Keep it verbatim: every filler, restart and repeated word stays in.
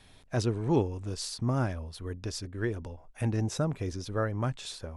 As a rule, the smiles were disagreeable, and in some cases very much so.